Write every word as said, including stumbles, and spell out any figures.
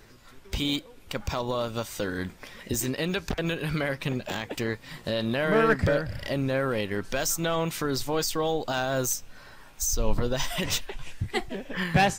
Pete Capella the third is an independent American actor and narrator, and narrator, best known for his voice role as Silver the Hedgehog. Best